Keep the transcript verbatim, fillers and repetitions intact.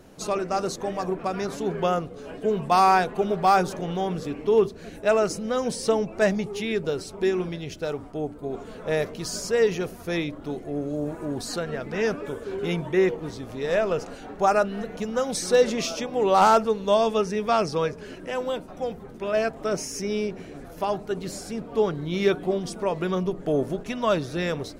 Consolidadas como agrupamentos urbanos, com bairro, como bairros com nomes e tudo, elas não são permitidas pelo Ministério Público é, que seja feito o, o saneamento em becos e vielas para que não seja estimulado novas invasões. É uma completa, assim, falta de sintonia com os problemas do povo. O que nós vemos